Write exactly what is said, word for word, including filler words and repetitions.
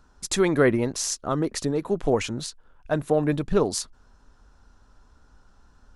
These two ingredients are mixed in equal portions and formed into pills.